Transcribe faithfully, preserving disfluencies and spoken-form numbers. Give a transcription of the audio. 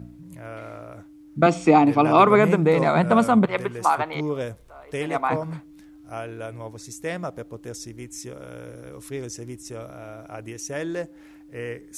بس يعني فالحوار بجد مضايقني قوي. انت مثلا بتحب تسمع اغاني ايه Telecom al nuovo sistema per poter servizio, eh, offrire il servizio a A D S L e